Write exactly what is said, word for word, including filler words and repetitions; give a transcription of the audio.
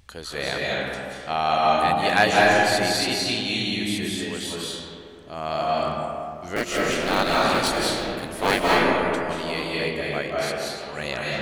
Kazam. Uh, and yeah, as you can see, C C U usage was uh, virtually non-existent, confined to twenty-eight gigabytes RAM.